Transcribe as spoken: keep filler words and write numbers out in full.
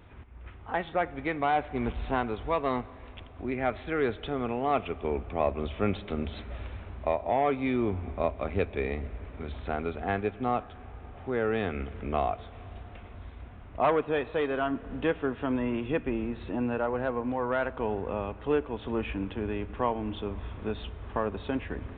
I should like to begin by asking Mister Sanders whether we have serious terminological problems. For instance, uh, are you a, a hippie, Mister Sanders? And if not, wherein not? I would say that I'm different from the hippies in that I would have a more radical uh, political solution to the problems of this part of the century.